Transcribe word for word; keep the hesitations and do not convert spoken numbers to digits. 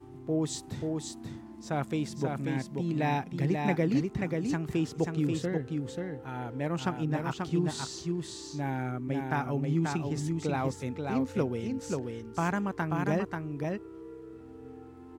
post post sa Facebook, sa Facebook na tila, tila galit na galit, galit na galit isang Facebook isang user. Facebook user. Uh, meron siyang uh, ina-accuse na may taong may using his clout and influence, influence para matanggal, para matanggal